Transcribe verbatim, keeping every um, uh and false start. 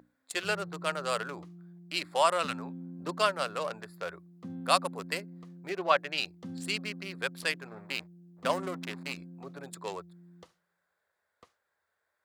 చిల్లర దుకాణదారులు ఈ ఫారాలను దుకాణాల్లో అందిస్తారు. కాకపోతే మీరు వాటిని సిబిపి వెబ్సైట్ నుండి డౌన్లోడ్ చేసి ముద్రించుకోవచ్చు.